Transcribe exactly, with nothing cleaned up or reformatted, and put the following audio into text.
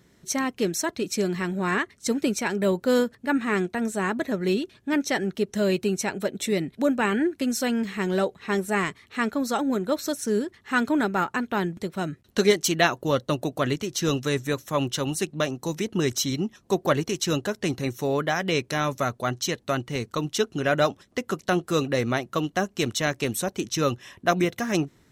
tra kiểm soát thị trường hàng hóa, chống tình trạng đầu cơ, găm hàng tăng giá bất hợp lý, ngăn chặn kịp thời tình trạng vận chuyển, buôn bán, kinh doanh hàng lậu, hàng giả, hàng không rõ nguồn gốc xuất xứ, hàng không đảm bảo an toàn thực phẩm. Thực hiện chỉ đạo của Tổng cục Quản lý Thị trường về việc phòng chống dịch bệnh cô vít mười chín, Cục Quản lý Thị trường các tỉnh, thành phố đã đề cao và quán triệt toàn thể công chức, người lao động, tích cực tăng cường đẩy mạnh công tác kiểm tra kiểm soát thị trường, đặc biệt các hành